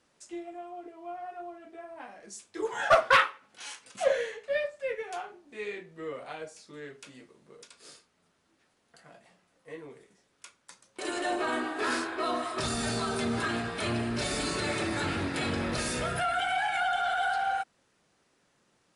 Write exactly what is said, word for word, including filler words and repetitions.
Scared all the way, I don't wanna die. Stupid. This nigga, I'm dead, bro. I swear, people, bro. Alright, anyways.